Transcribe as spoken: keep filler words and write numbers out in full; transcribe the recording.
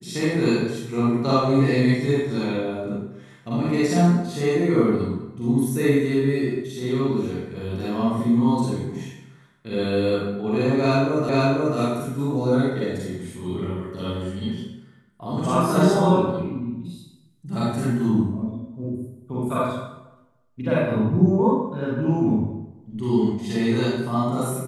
Şeydi, Robert Downey'i de emekli ettiler herhalde. Ama geçen şeyde gördüm. Doomsday diye bir şey olacak. e, devam filmi olacakmış. E, oraya galiba galiba Doctor Doom olarak gelecekmiş bu Robert Downey junior Ama çok saçma Saçmalama oldu. filmiymiş. Doctor Doom. Abi, Çok, çok saçma. Bir dakika bu mu? E, du mu? Doom şeyde Fantastic